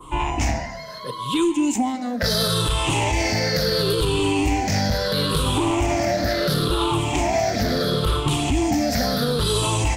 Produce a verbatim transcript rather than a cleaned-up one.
You just wanna go.